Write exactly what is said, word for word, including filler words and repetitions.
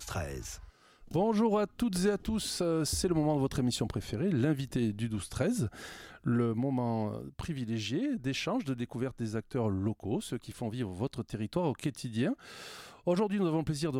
treize. Bonjour à toutes et à tous, c'est le moment de votre émission préférée, l'invité du douze treize, le moment privilégié d'échange, de découverte des acteurs locaux, ceux qui font vivre votre territoire au quotidien. Aujourd'hui, nous avons le plaisir de